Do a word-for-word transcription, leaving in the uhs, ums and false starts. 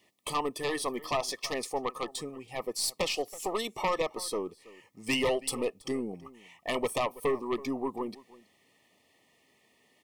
commentaries on the classic Transformer cartoon, we have a special three-part episode, The Ultimate Doom. And without further ado, we're going to